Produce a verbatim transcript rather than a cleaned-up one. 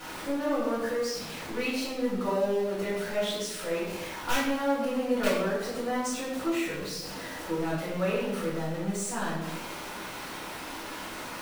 Fellow workers, reaching the goal with their precious freight, are now giving it over to the master pushers, who have been waiting for them in the sun.